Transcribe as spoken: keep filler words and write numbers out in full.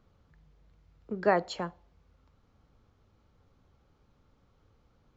гача